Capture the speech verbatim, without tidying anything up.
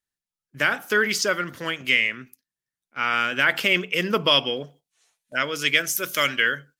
that thirty-seven point game, uh, that came in the bubble. That was against the Thunder.